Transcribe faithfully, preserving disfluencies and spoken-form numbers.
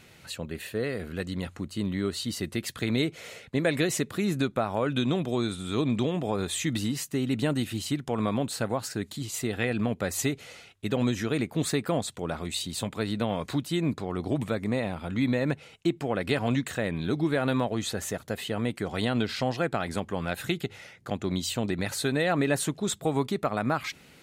Des faits, Vladimir Poutine lui aussi s'est exprimé, mais malgré ses prises de parole, de nombreuses zones d'ombre subsistent et il est bien difficile pour le moment de savoir ce qui s'est réellement passé et d'en mesurer les conséquences pour la Russie, son président Poutine, pour le groupe Wagner lui-même et pour la guerre en Ukraine. Le gouvernement russe a certes affirmé que rien ne changerait, par exemple en Afrique, quant aux missions des mercenaires, mais la secousse provoquée par la marche